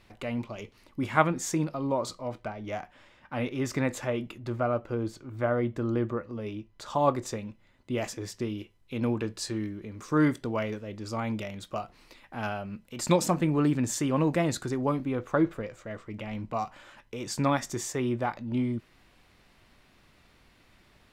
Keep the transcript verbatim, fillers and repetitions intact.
gameplay. We haven't seen a lot of that yet, and it is going to take developers very deliberately targeting the S S D in order to improve the way that they design games. But um, it's not something we'll even see on all games because it won't be appropriate for every game, but it's nice to see that new